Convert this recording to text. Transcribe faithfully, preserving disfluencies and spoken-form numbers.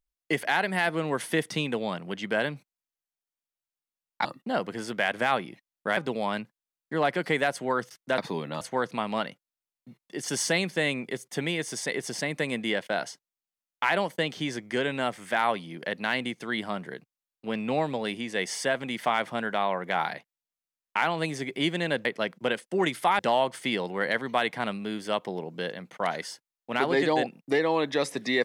if Adam Hadwin were fifteen to one, would you bet him? Um, no, because it's a bad value, right? Five to one, you're like, okay, that's worth that's, absolutely not. That's worth my money. It's the same thing. It's to me, it's the same. It's the same thing in D F S. I don't think he's a good enough value at ninety-three hundred when normally he's a seventy-five hundred dollar guy. I don't think he's a, even in a like, but at forty-five dog field where everybody kind of moves up a little bit in price. When but I look they at don't, the, they don't adjust the D F